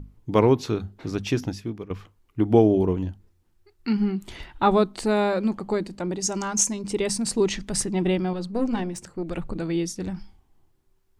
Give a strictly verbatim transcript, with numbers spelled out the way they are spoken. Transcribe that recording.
бороться за честность выборов любого уровня. Угу. А вот, ну, какой-то там резонансный, интересный случай в последнее время у вас был на местных выборах, куда вы ездили?